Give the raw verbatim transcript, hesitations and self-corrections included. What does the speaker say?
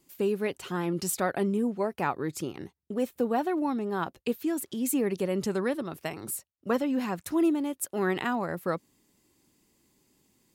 favorite time to start a new workout routine. With the weather warming up, it feels easier to get into the rhythm of things. Whether you have twenty minutes or an hour for a